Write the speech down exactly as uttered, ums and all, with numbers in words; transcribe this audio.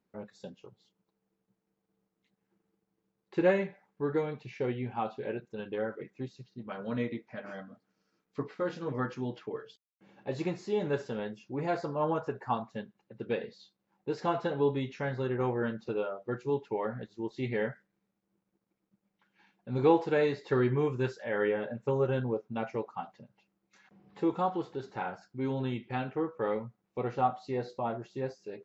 Essentials. Today we're going to show you how to edit the Nadera V three sixty by one eighty panorama for professional virtual tours. As you can see in this image, we have some unwanted content at the base. This content will be translated over into the virtual tour, as we'll see here. And the goal today is to remove this area and fill it in with natural content. To accomplish this task, we will need PanTour Pro, Photoshop C S five or C S six,